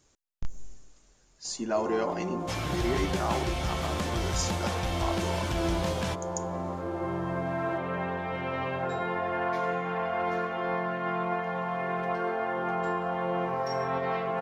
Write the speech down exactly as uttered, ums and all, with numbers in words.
Si laureò in ingegneria idraulica all'Università di Padova.